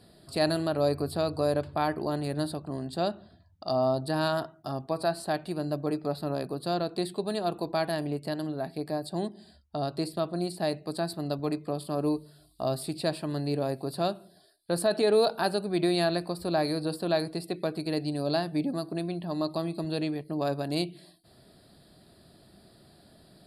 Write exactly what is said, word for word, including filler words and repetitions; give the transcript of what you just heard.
च्यानलमा रहेको छ, गएर पार्ट वन हेर्न सक्नुहुन्छ, जहाँ पचास साठी भन्दा बढी प्रश्न रहेको छ र त्यसको पनि अर्को पार्ट हामीले च्यानलमा राखेका छौँ। त्यसमा पनि सायद पचास भन्दा बढी प्रश्नहरू शिक्षा सम्बन्धी रहेको छ। र साथीहरू, आजको भिडियो यहाँलाई कस्तो लाग्यो? जस्तो लाग्यो त्यस्तै प्रतिक्रिया दिनु होला। भिडियोमा कुनै पनि ठाउँमा कमी कमजोरी भेट्नु भयो भने